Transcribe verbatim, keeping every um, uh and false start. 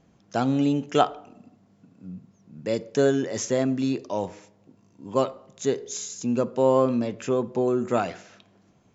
Tanglin Club Bethel Assembly of God Church Singapore Metropole Drive